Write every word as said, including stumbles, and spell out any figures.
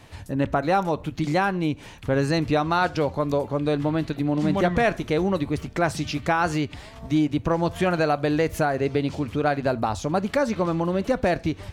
ne parliamo tutti gli anni, per esempio a maggio quando, quando è il momento di Monumenti Monument- Aperti, che è uno di questi classici casi di, di promozione della bellezza e dei beni culturali dal basso. Ma di casi come Monumenti Aperti